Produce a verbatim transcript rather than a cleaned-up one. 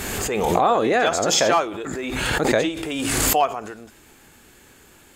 thing on. Oh yeah, just to okay. show that the, okay. the G P five hundred